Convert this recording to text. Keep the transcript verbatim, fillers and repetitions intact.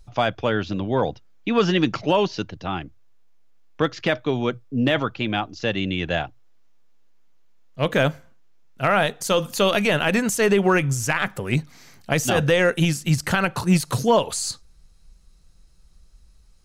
five players in the world. He wasn't even close at the time. Brooks Koepka would never came out and said any of that. Okay. All right. So so again, I didn't say they were exactly. I said no. there he's he's kind of he's close.